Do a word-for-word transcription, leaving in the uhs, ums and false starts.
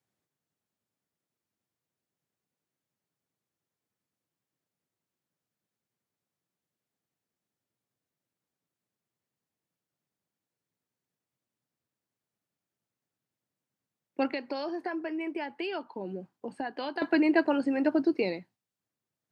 Porque todos están pendientes a ti, ¿o cómo? O sea, todos están pendientes al conocimiento que tú tienes.